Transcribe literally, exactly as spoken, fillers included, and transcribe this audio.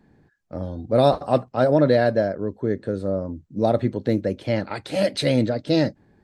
Um, but I, I I wanted to add that real quick because um, a lot of people think they can't. I can't change. I can't.